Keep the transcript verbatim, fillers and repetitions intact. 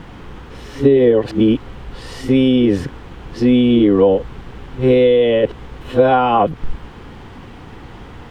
thirty, six, zero, eight, five.